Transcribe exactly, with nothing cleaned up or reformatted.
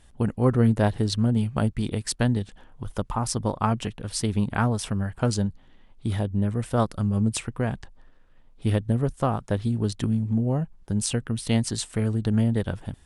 when ordering that his money might be expended with the possible object of saving Alice from her cousin, he had never felt a moment's regret. He had never thought that he was doing more than circumstances fairly demanded of him.